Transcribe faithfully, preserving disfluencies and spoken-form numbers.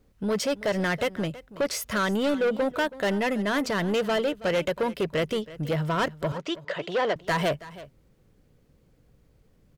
मुझे कर्नाटक में कुछ स्थानीय लोगों का कन्नड़ ना जानने वाले पर्यटकों के प्रति व्यवहार बहुत ही घटिया लगता है।